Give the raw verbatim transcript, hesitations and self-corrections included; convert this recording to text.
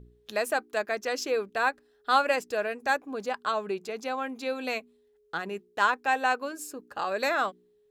फाटल्या सप्तकाच्या शेवटाक हांव रेस्टॉरंटांत म्हजें आवडीचें जेवण जेवलें आनी ताका लागून सुखावलें हांव.